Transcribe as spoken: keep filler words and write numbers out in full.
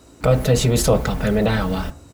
ก็ใช้ชีวิตโสดต่อไปไม่ได้หรอวะ